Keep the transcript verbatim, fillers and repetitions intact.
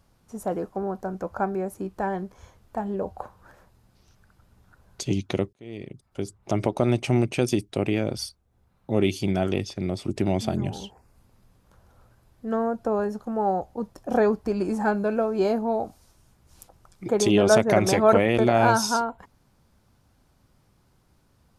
necesario como tanto cambio así tan, tan loco. Sí, creo que pues tampoco han hecho muchas historias originales en los últimos No, años. no, todo es como ut- reutilizando lo viejo, Sí, o queriéndolo hacer sacan mejor, pero secuelas. ajá,